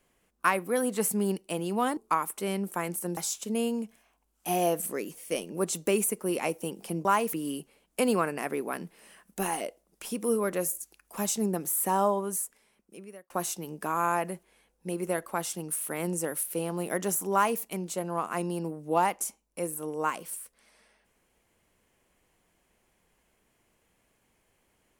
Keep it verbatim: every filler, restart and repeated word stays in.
I really just mean anyone, often finds them questioning everything, which basically I think can be anyone and everyone. But people who are just questioning themselves, maybe they're questioning God, maybe they're questioning friends or family or just life in general. I mean, what is life?